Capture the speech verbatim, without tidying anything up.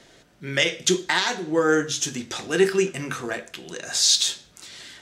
make, to add words to the politically incorrect list.